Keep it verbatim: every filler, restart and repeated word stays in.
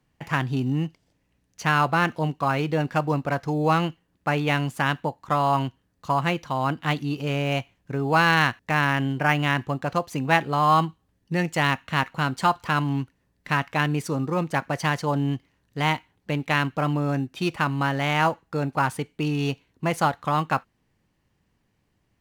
ถ่านหินชาวบ้านอมก๋อยเดินขบวนประท้วงไปยังศาลปกครองขอให้ถอน ไอ อี เอ หรือว่าการรายงานผลกระทบสิ่งแวดล้อมเนื่องจากขาดความชอบธรรมขาดการมีส่วนร่วมจากประชาชนและเป็นการประเมินที่ทำมาแล้วเกินกว่าสิบปีไม่สอดคล้องกับ